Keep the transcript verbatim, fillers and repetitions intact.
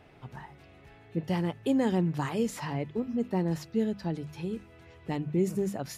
mit deiner inneren Weisheit und mit deiner Spiritualität dein Business aufs